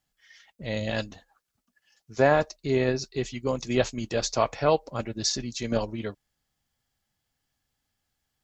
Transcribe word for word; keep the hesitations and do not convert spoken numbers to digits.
And that is if you go into the F M E Desktop Help under the City Gmail Reader